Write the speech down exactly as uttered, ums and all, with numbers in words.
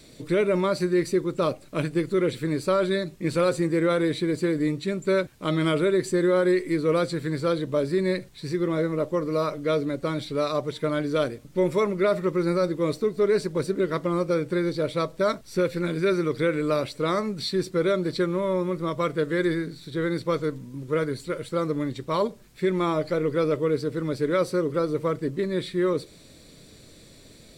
Lucrări rămase de executat, arhitectură și finisaje, instalații interioare și rețele de incintă, amenajări exterioare, izolație, finisaje, bazine și sigur mai avem racordul la gaz metan și la apă și canalizare. Conform graficului prezentat de constructor, este posibil ca până la data de treizeci a șaptea să finalizeze lucrările la strand și sperăm, de ce nu, în ultima parte a verii, sucevenii se poate bucura de strandul municipal. Firma care lucrează acolo este o firmă serioasă, lucrează foarte bine și eu